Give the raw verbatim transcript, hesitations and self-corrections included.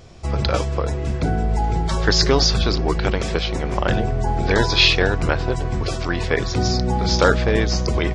and output. For skills such as woodcutting, fishing, and mining, there is a shared method with three phases: the start phase, the wait